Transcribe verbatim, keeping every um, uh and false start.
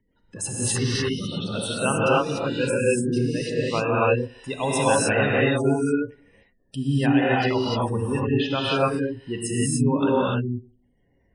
Das hat sich richtig. Also dann darf ich vergessen, dass die Nächte, weil die Außenreihenperiode ging ja eigentlich auch noch von der Staffel, jetzt ist nur an